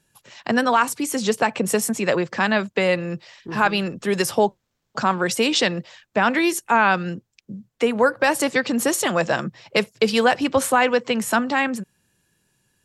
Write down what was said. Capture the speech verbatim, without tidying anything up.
And then the last piece is just that consistency that we've kind of been mm-hmm. having through this whole conversation. Boundaries, um, they work best if you're consistent with them. If if you let people slide with things sometimes,